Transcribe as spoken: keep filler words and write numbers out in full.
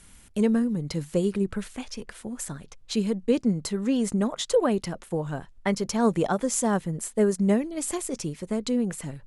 In a moment of vaguely prophetic foresight, she had bidden Therese not to wait up for her, and to tell the other servants there was no necessity for their doing so.